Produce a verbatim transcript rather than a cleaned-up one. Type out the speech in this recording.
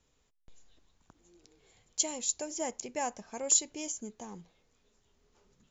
чай что взять ребята хорошие песни там